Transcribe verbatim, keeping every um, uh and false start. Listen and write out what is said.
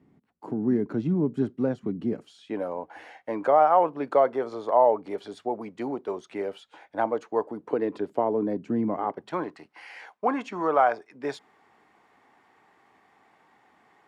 career, because you were just blessed with gifts, you know. And God, I always believe God gives us all gifts. It's what we do with those gifts and how much work we put into following that dream or opportunity. When did you realize this